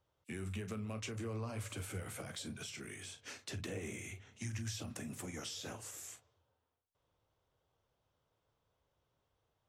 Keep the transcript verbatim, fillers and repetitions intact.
You've given much of your life to Fairfax Industries. Today, you do something for yourself.